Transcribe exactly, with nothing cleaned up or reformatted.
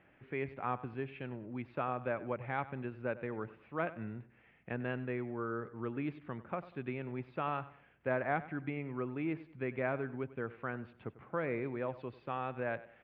faced opposition, we saw that what happened is that they were threatened and then they were released from custody, and we saw that after being released, they gathered with their friends to pray. We also saw that